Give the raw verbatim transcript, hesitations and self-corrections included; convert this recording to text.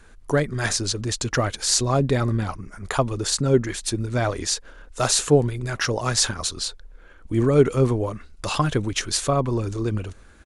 Great masses of this detritus slide down the mountain and cover the snowdrifts in the valleys, thus forming natural ice houses. We rode over one, the height of which was far below the limit of